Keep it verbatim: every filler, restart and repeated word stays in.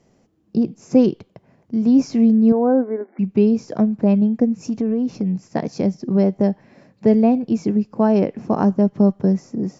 it said lease renewal will be based on planning considerations such as whether the land is required for other purposes